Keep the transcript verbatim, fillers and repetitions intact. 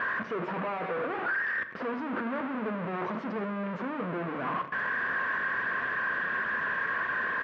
같이 잡아야 되고 전신 근력 운동도 같이 되는 좋은 운동이야.